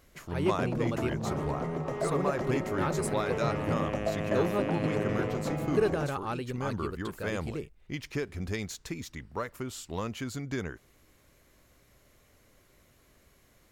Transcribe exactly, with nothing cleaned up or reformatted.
From My Patriot Supply. Go to my patriot supply dot com. Secure four-week emergency food kits for each member of your family. Each kit contains tasty breakfasts, lunches, and dinners.